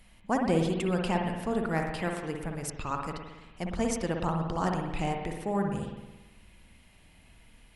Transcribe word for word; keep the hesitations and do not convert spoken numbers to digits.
One day he drew a cabinet photograph carefully from his pocket and placed it upon the blotting pad before me.